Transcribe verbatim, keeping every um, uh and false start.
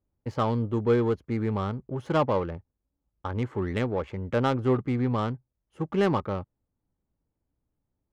सावन दुबय वचपी विमान उसरा पावलें आनी फुडलें वॉशिंग्टनाक जोडपी विमान चुकलें म्हाका.